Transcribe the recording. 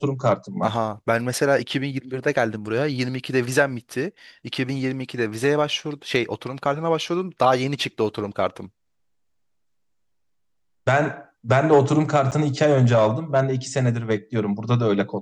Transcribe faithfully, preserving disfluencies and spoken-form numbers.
Oturum kartım var. Aha, ben mesela iki bin yirmi birde geldim buraya. yirmi ikide vizem bitti. iki bin yirmi ikide vizeye başvurdum. Şey, oturum kartına başvurdum. Daha yeni çıktı oturum kartım. Ben ben de oturum kartını iki ay önce aldım. Ben de iki senedir bekliyorum. Burada da öyle